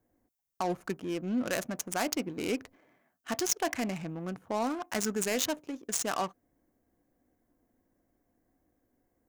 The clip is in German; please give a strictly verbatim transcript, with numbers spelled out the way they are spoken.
aufgegeben oder erstmal zur Seite gelegt. Hattest du da keine Hemmungen vor? Also gesellschaftlich ist ja auch